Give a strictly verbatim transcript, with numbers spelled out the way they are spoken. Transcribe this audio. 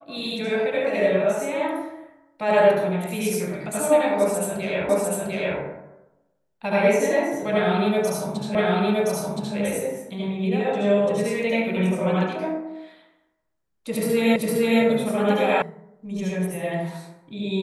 Y yo espero que de verdad sea para tu beneficio, porque pasa una cosa, Santiago, cosa, Santiago. A veces, bueno, a mí me pasó muchas, bueno, a mí me pasó muchas veces en mi vida. Yo, yo soy técnico en informática. Yo estudié, yo estudié informática millones de años. Y